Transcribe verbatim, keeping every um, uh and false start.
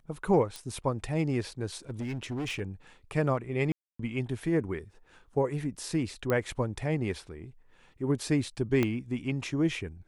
Of course, the spontaneousness of the intuition cannot in any way be interfered with, for if it ceased to act spontaneously, it would cease to be the intuition.